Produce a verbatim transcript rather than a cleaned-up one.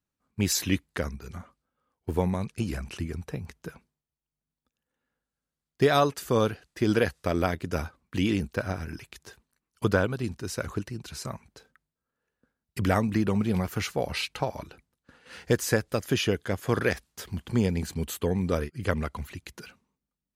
misslyckandena och vad man egentligen tänkte. Det alltför tillrättalagda blir inte ärligt och därmed inte särskilt intressant. Ibland blir de rena försvarstal, ett sätt att försöka få rätt mot meningsmotståndare i gamla konflikter.